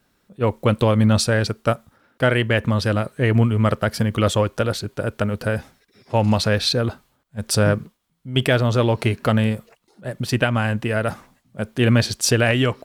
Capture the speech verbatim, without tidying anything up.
joukkueen toiminnassa edes, että Gary Bettman siellä ei mun ymmärtääkseni kyllä soittele sitten, että nyt hei, homma seis siellä. Että se, mikä se on se logiikka, niin sitä mä en tiedä. Että ilmeisesti siellä ei ole